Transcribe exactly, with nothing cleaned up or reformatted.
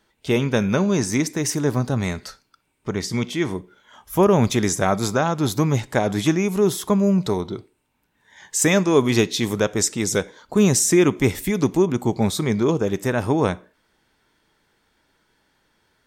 que ainda não exista esse levantamento. Por esse motivo, foram utilizados dados do mercado de livros como um todo. Sendo o objetivo da pesquisa conhecer o perfil do público consumidor da literatura,